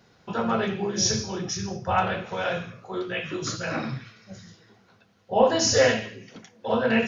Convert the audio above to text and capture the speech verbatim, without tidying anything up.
da manipuliše količinu para koju negde usmera. Ovde se, ovde